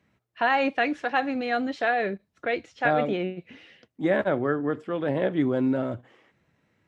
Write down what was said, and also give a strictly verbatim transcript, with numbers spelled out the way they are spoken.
Hi, thanks for having me on the show. It's great to chat with Um, you. yeah, we're we're thrilled to have you. And uh,